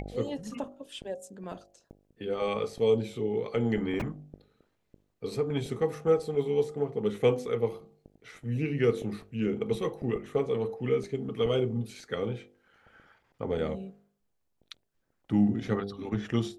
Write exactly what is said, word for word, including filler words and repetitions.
Nee, jetzt hat doch Kopfschmerzen gemacht. Ja, es war nicht so angenehm. Also es hat mir nicht so Kopfschmerzen oder sowas gemacht, aber ich fand es einfach schwieriger zum Spielen. Aber es war cool. Ich fand es einfach cool als Kind. Mittlerweile benutze ich es gar nicht. Aber ja, Nee. du, ich habe jetzt so richtig Lust.